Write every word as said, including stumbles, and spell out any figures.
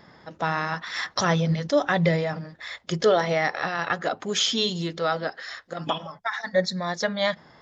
Apa klien itu ada yang gitulah ya, eee, agak pushy gitu, agak gampang marahan dan semacamnya.